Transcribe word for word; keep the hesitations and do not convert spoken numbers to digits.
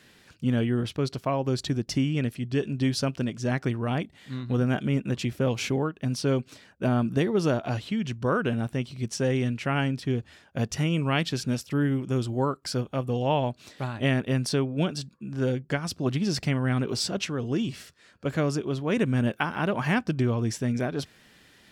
you know, you were supposed to follow those to the T, and if you didn't do something exactly right, mm-hmm. well, then that meant that you fell short. And so um, there was a, a huge burden, I think you could say, in trying to attain righteousness through those works of, of the law. Right. And and so once the gospel of Jesus came around, it was such a relief, because it was, wait a minute, I, I don't have to do all these things. I just